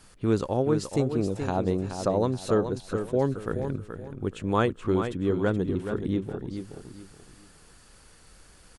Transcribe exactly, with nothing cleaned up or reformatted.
He was always thinking of having solemn service performed for him, which might prove to be a remedy for evils.